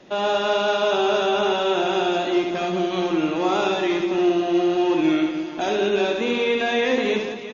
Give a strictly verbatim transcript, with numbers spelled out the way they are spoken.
أولئك هم الوارثون الذين